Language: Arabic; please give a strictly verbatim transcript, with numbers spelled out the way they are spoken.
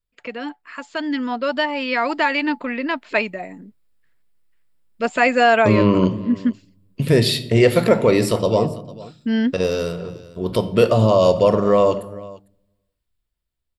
كده حاسة ان الموضوع ده هيعود علينا كلنا بفايدة يعني. بس عايزة رأيك بقى. امم ماشي، هي فكرة كويسة طبعا. امم. آه وتطبيقها بره